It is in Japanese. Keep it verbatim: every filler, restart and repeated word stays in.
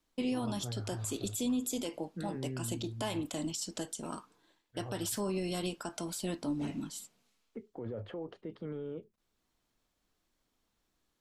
るような人たち、一日でこうポンって稼ぎたいみたいな人たちはやっぱりそういうやり方をすると思います。結構じゃあ長期的に